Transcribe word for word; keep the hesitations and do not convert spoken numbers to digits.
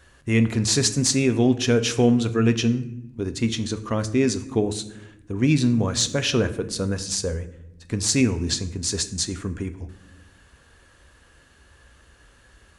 The inconsistency of all church forms of religion with the teachings of Christ is, of course, the reason why special efforts are necessary to conceal this inconsistency from people.